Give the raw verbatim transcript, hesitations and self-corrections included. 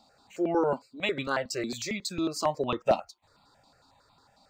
for maybe ninety X G to something like that.